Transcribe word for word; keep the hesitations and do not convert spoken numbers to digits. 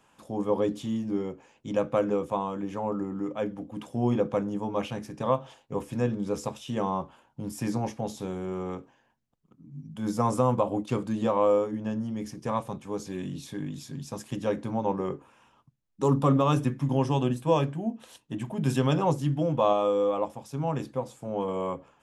trop overrated, euh, il a pas le, enfin, les gens le, le hype beaucoup trop, il a pas le niveau, machin, et cetera. Et au final, il nous a sorti un- une saison, je pense, euh, de zinzin, bah, Rookie of the Year euh, unanime, et cetera. Enfin, tu vois, c'est, il se, il se- il s'inscrit directement dans le, dans le palmarès des plus grands joueurs de l'histoire et tout. Et du coup, deuxième année, on se dit, bon, bah, euh, alors forcément, les Spurs font, euh,